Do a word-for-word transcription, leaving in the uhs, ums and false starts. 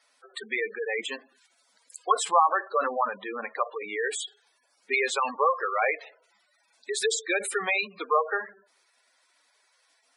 to be a good agent. What's Robert going to want to do in a couple of years? Be his own broker, right? Is this good for me, the broker?